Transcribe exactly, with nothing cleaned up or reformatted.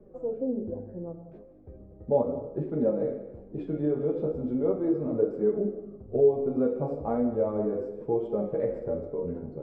So schön mit dir kümmern. Moin, ich bin Janek. Ich studiere Wirtschaftsingenieurwesen an der C R U und bin seit fast einem Jahr jetzt Vorstand für Externes bei Uniconsult.